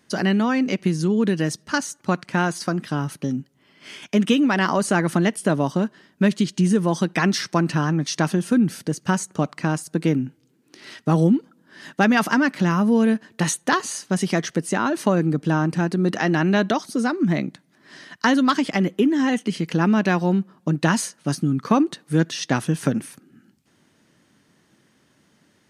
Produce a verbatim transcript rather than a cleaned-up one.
zu einer neuen Episode des Passt-Podcasts von Krafteln. Entgegen meiner Aussage von letzter Woche möchte ich diese Woche ganz spontan mit Staffel fünf des Passt-Podcasts beginnen. Warum? Weil mir auf einmal klar wurde, dass das, was ich als Spezialfolgen geplant hatte, miteinander doch zusammenhängt. Also mache ich eine inhaltliche Klammer darum und das, was nun kommt, wird Staffel fünf.